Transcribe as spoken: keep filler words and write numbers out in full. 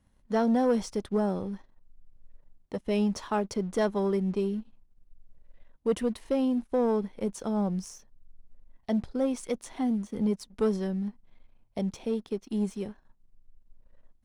Thou knowest it well, the faint-hearted devil in thee, which would fain fold its arms, and place its hand in its bosom, and take it easier.